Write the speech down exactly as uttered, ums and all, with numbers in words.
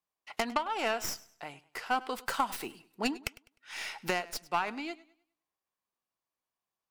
and buy us a cup of coffee, wink. That's buy me a